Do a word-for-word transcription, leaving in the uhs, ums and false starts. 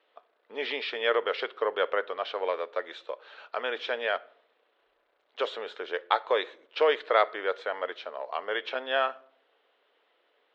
Nič inšie nerobia, všetko robia preto, naša vláda takisto. Američania, čo si myslíš, že ako ich, čo ich trápi viacej Američanov? Američania